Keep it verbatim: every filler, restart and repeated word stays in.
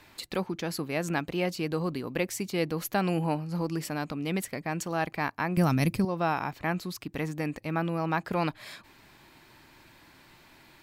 trochu času viac na prijatie dohody o Brexite, dostanú ho. Zhodli sa na tom nemecká kancelárka Angela Merkelová a francúzsky prezident Emmanuel Macron.